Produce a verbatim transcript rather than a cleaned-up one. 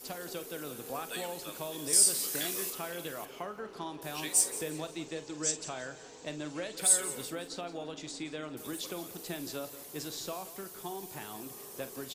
Tires out there, the black walls we call them, they're the standard tire. They're a harder compound than what they did the red tire. And the red tire, this red sidewall that you see there on the Bridgestone Potenza, is a softer compound that Bridgestone